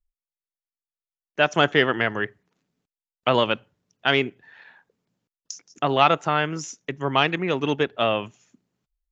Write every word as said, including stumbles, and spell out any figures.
That's my favorite memory. I love it. I mean, a lot of times it reminded me a little bit of